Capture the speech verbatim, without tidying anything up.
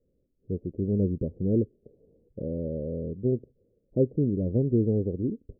Ça, c'est que mon avis personnel. Euh, donc, Hakim, il a vingt-deux ans aujourd'hui.